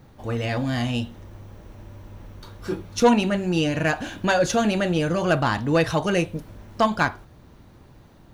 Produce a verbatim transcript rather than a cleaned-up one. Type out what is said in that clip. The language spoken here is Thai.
เอาไว้แล้วไงคือช่วงนี้มันมีระมาช่วงนี้มันมีโรคระบาดด้วยเขาก็เลยต้องกัก